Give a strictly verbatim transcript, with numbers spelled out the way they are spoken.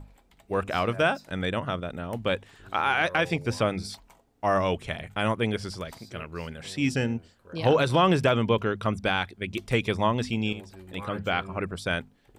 work out of that, and they don't have that now. But I, I think the Suns are okay. I don't think this is like going to ruin their season. Yeah. Oh, as long as Devin Booker comes back, they get, take as long as he needs, and he comes back one hundred percent.